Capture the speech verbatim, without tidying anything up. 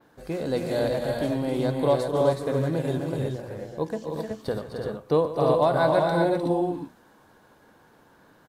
के like attacking में या क्रॉस प्रोवाइड करने में हेल्प करेगा। ओके चलो चलो तो और अगर तो